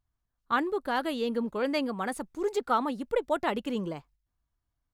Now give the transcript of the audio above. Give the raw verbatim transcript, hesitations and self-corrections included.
அன்புக்காக ஏங்கும் குழந்தைங்க மனச புரிஞ்சுக்காம இப்படி போட்டு அடிக்கறீங்களே.